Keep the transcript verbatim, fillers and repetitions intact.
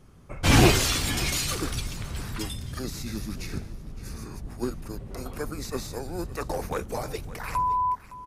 Preciso de ti. Fui pro tempo, a minha saúde, qual foi boa, vem cá.